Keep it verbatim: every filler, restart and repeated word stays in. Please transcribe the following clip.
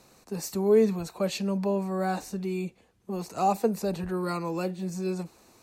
The stories with questionable veracity most often centered around allegations